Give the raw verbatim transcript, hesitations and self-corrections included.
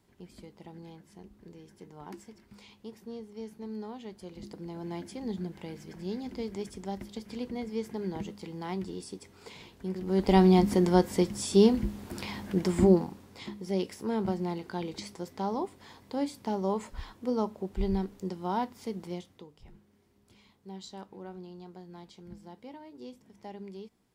И все это равняется двести двадцать. Х неизвестный множитель. И чтобы на его найти, нужно произведение. То есть двести двадцать разделить на известный множитель на десять. Х будет равняться двадцати двум. За х мы обознали количество столов. То есть столов было куплено двадцать две штуки. Наше уравнение обозначим за первое действие, вторым действием.